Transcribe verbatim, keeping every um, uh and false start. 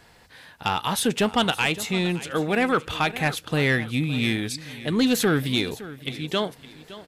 Uh, also, jump onto also iTunes jump on or whatever podcast player you use and leave us a review. If you don't